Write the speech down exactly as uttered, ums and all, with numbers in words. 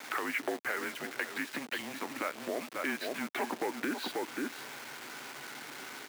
encourage all parents with existing teens on platform is to talk about this, about this.